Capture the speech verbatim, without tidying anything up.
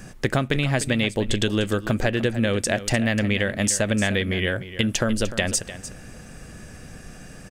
The company has been able to deliver competitive nodes at ten nanometer and seven nanometer in terms of density.